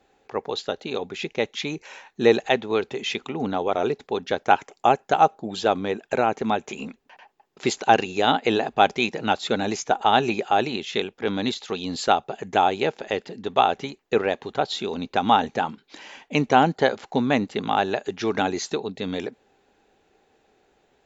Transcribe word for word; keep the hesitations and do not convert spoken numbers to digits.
proposta tiegħu biex ikeċċi lil Edward Scicluna wara li tpoġġa taħt qatt ta' akkuża mill-Qrati Maltin. Fi stqarrija, il-Partit Nazzjonalista qal li għaliex il-Prim Ministru jinsab dgħajjef qed dibati r-reputazzjoni ta' Malta. Intant f'kummenti mal-ġurnalisti quddiem il-